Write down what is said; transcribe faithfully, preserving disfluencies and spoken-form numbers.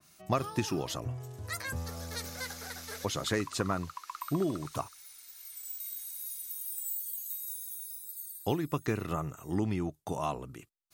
Martti Suosalo. Osa seitsemän. Luuta. Olipa kerran lumiukko Albi.